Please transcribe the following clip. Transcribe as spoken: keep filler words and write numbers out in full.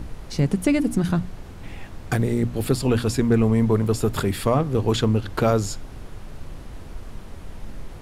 שתציג את עצמך. אני פרופסור ליחסים בינלאומיים באוניברסיטת חיפה, וראש המרכז